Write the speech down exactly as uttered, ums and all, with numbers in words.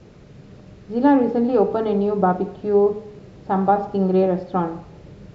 Zillah recently opened a new Barbecue Sambal Sting Ray restaurant